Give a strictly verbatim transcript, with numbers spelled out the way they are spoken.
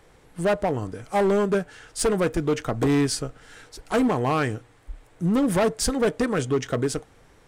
vai para a Lander. A Lander, você não vai ter dor de cabeça. A Himalaia, não vai, você não vai ter mais dor de cabeça